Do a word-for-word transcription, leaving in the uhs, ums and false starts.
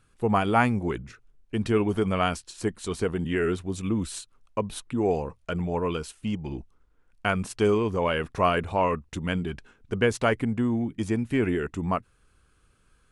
for my language, until within the last six or seven years, was loose, obscure, and more or less feeble. And still, though I have tried hard to mend it, the best I can do is inferior to much